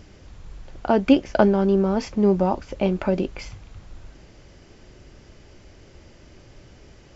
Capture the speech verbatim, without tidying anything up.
Addicts Anonymous Nubox and Perdix